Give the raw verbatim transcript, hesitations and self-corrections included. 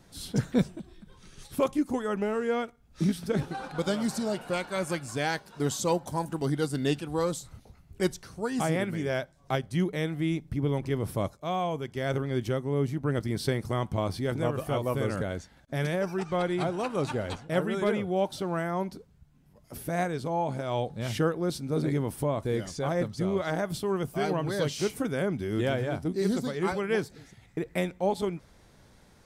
Fuck you, Courtyard Marriott. But then you see like fat guys like Zach. They're so comfortable. He does a naked roast. It's crazy. I envy that. I do envy people who don't give a fuck. Oh, the Gathering of the Juggalos. You bring up the Insane Clown Posse. I've never love, felt I love thinner. those guys. And everybody. I love those guys. Everybody really walks around fat as all hell, yeah. shirtless, and doesn't they, give a fuck. They yeah. accept I themselves. Do, I have sort of a thing I where I'm wish. just like, good for them, dude. Yeah, yeah. It, it, it is what it is. And also,